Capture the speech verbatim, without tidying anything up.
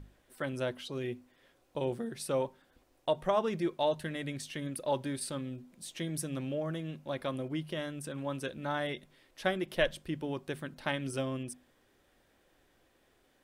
friends actually over. So I'll probably do alternating streams. I'll do some streams in the morning, like on the weekends, and ones at night, trying to catch people with different time zones.